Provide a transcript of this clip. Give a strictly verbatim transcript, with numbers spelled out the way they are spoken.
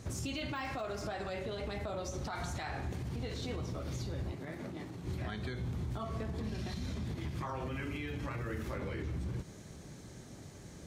He did my photos, by the way. If you like my photos, talk to Scott. He did Sheila's photos too, I think, right? Yeah. Okay. Mine too. Oh, good. Okay. Carl Manoogian, Primary Title Agency.